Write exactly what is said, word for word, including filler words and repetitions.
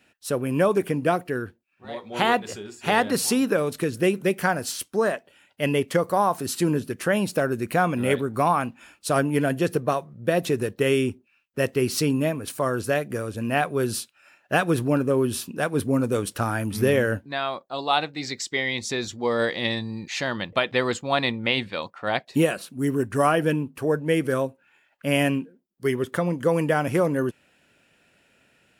So we know the conductor more, more had, had yeah. to see those because they, they kind of split and they took off as soon as the train started to come and right. they were gone. So I'm, you know, just about bet you that they, that they seen them as far as that goes. And that was, that was one of those, that was one of those times mm-hmm. there. Now, a lot of these experiences were in Sherman, but there was one in Mayville, correct? Yes. We were driving toward Mayville and we was coming, going down a hill and there was